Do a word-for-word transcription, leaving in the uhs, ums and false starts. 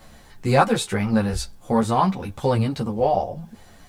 The other string that is horizontally pulling into the wall